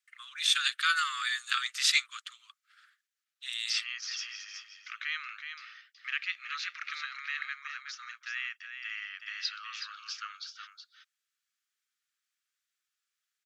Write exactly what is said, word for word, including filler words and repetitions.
Mauricio Lescano en la veinticinco estuvo. Y... Sí, sí, sí, sí, sí. Creo que, que, mira que, no sé por qué me, me, me, me justamente de, de, de, de eso de los Rolling Stones.